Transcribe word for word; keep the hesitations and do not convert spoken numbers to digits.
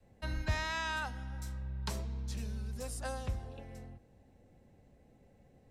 Down to this earth.